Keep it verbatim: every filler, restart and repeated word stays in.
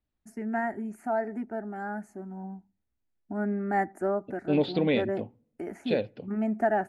Sì, me- i soldi per me sono un mezzo per Uno raggiungere, strumento, eh, sì, certo. mi interessa